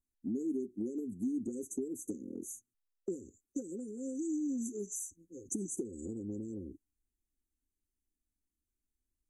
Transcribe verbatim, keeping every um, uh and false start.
made it one of the best hairstyles. Yeah, yeah, no, it's, it's, it's, I mean, I don't